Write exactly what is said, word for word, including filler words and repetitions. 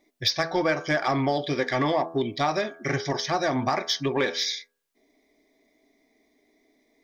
Està coberta amb volta de canó apuntada reforçada amb arcs doblers.